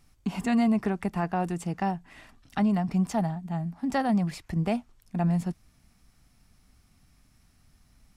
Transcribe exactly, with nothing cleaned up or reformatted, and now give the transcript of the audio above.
예전에는 그렇게 다가와도 제가 아니 난 괜찮아. 난 혼자 다니고 싶은데? 라면서